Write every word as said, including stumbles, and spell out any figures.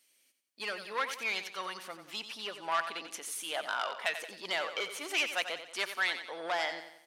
you know, your experience going from V P of marketing to C M O, because, you know, it seems like it's like a different lens